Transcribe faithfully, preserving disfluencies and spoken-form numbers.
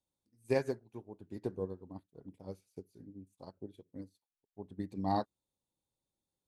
sehr, sehr gute rote Beete Burger gemacht werden. Klar, es ist jetzt irgendwie fragwürdig, ob man jetzt rote Beete mag.